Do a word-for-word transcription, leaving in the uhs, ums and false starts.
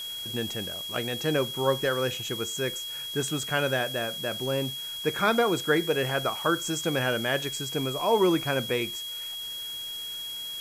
Nintendo. Like, Nintendo broke that relationship with six. This was kind of that that that blend. The combat was great, but it had the heart system, it had a magic system. It was all really kind of baked.